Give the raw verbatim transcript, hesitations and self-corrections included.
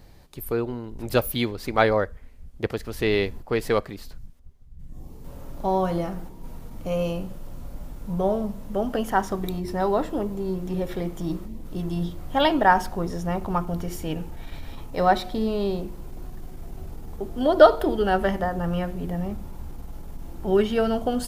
que foi um, um desafio assim, maior, depois que você conheceu a Cristo? Olha, é bom, bom pensar sobre isso, né? Eu gosto muito de, de refletir e de relembrar as coisas, né? Como aconteceram. Eu acho que mudou tudo, na verdade, na minha vida, né? Hoje eu não, cons-